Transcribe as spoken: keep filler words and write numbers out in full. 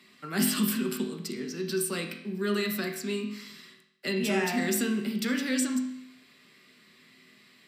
myself in a pool of tears. It just, like, really affects me. And George yeah. Harrison, George Harrison